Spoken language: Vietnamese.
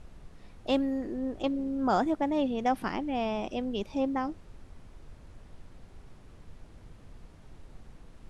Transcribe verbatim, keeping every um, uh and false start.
em em mở theo cái này thì đâu phải là em nghĩ thêm đâu.